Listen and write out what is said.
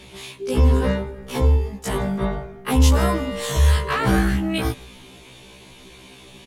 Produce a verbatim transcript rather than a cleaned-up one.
Den Rücken dann ein Schwung. Ach, nicht.